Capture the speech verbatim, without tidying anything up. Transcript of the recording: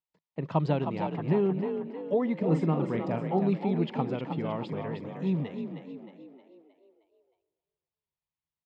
and comes out in the afternoon, or you can listen on the Breakdown Only feed, which comes out a few hours later in the evening.